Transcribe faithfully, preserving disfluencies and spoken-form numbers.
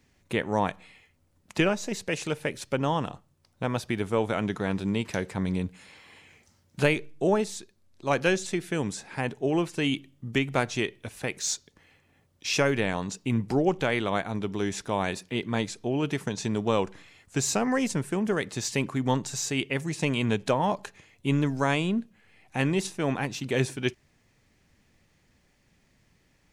get right. Did I say special effects banana? That must be the Velvet Underground and Nico coming in. They always, like those two films, had all of the big budget effects showdowns in broad daylight under blue skies. It makes all the difference in the world. For some reason, film directors think we want to see everything in the dark, in the rain, and this film actually goes for the